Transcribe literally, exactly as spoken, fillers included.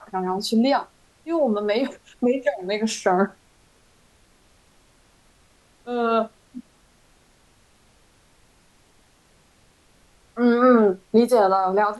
上，然后去晾，因为我们没有没整那个绳儿。呃，嗯嗯，理解了。聊天